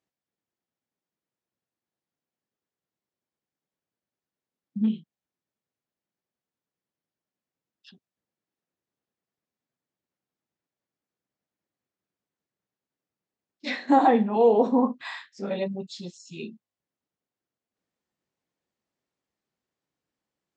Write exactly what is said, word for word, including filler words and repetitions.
Ujú. Ay, no, duele muchísimo.